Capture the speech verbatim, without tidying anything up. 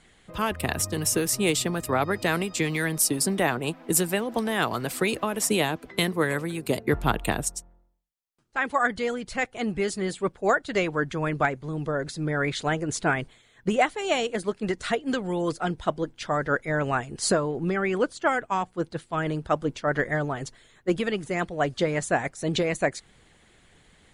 Podcast in association with Robert Downey Junior and Susan Downey is available now on the free Odyssey app and wherever you get your podcasts. Time for our daily tech and business report. Today we're joined by Bloomberg's Mary Schlangenstein. The F A A is looking to tighten the rules on public charter airlines. So, Mary, let's start off with defining public charter airlines. They give an example like J S X, and J S X